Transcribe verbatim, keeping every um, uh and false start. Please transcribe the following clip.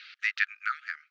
They didn't know him.